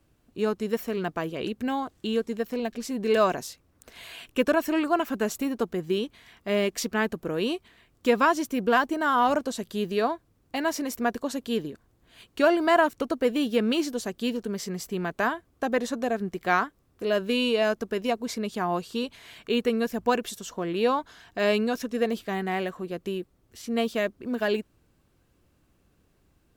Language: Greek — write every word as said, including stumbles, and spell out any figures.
ή ότι δεν θέλει να πάει για ύπνο ή ότι δεν θέλει να κλείσει την τηλεόραση. Και τώρα θέλω λίγο να φανταστείτε το παιδί, ε, ξυπνάει το πρωί και βάζει στην πλάτη ένα αόρατο σακίδιο, ένα συναισθηματικό σακίδιο. Και όλη μέρα αυτό το παιδί γεμίζει το σακίδιο του με συναισθήματα, τα περισσότερα αρνητικά. Δηλαδή το παιδί ακούει συνέχεια όχι, είτε νιώθει απόρριψη στο σχολείο, ε, νιώθει ότι δεν έχει κανένα έλεγχο γιατί συνέχεια η μεγαλύτερη